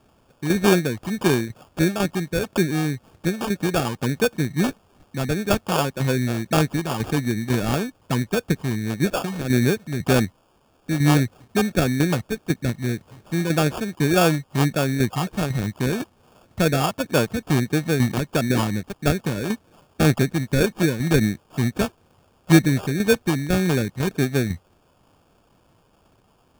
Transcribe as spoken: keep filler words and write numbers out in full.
Ủy viên Bộ Chính trị, Ủy ban Kinh tế Trung ương, Ủy ban chỉ đạo tổng kết nghị quyết đã đánh giá cao tại hội nghị ban chỉ đạo xây dựng đề án tổng kết thực hiện nghị quyết số hai mươi mốt nêu trên. Tuy nhiên, bên cạnh những mặt tích cực đạt được, thì đồng bằng sông Cửu Long hiện tại nhiều khó khăn hạn chế. Theo đó, tốc độ phát triển của vùng đã chậm lại một cách đáng kể, tăng trưởng kinh tế chưa ổn định, vững chắc, chưa tương xứng với tiềm năng lợi thế của vùng.